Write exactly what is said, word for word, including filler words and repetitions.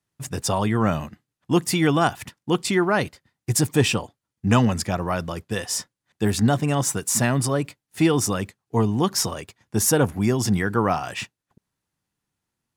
that's all your own. Look to your left. Look to your right. It's official. No one's got a ride like this. There's nothing else that sounds like, feels like, or looks like the set of wheels in your garage.